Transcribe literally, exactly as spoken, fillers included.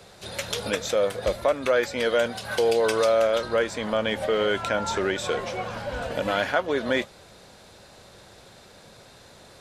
And it's a, a fundraising event for uh, raising money for cancer research. And I have with me